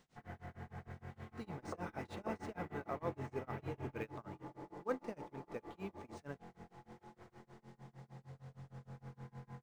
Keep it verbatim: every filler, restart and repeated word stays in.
تعطي مساحة شاسعة من الأراضي الزراعية في بريطانيا، وانتهت من التركيب في سنة